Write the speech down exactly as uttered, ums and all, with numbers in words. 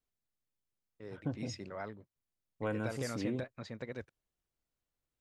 eh, difícil o algo. ¿Qué Bueno, tal eso que no sí. sienta, no sienta que te